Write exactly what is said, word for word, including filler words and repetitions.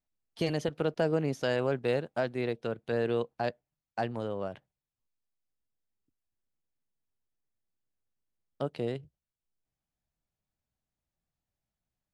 ¿Quién es el protagonista de Volver al director Pedro Al- Almodóvar? Ok.